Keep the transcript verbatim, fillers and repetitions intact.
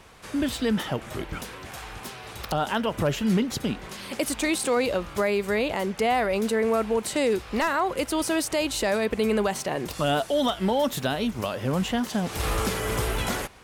Muslim Help Group. Uh, and Operation Mincemeat. It's a true story of bravery and daring during World War Two. Now, it's also a stage show opening in the West End. Uh, all that and more today, right here on Shout Out.